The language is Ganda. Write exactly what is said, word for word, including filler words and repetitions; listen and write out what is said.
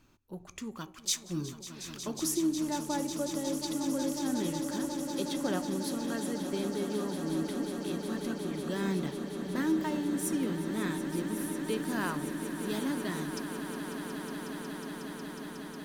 okutuuka ku kikumi. Okusinziira ku alipoota y'ekitongole ky'Amerika ekikola ku nsonga z'eddembe ly'obuntu ekwata ku Uganda, bbanka y'ensi yonna gye buvuddeko awo yalaga nti